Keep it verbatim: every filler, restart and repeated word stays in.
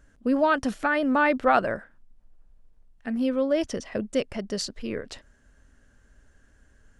We want to find my brother." And he related how Dick had disappeared.